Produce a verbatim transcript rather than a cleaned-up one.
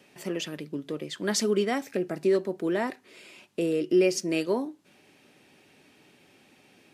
a los agricultores. Una seguridad que el Partido Popular eh, les negó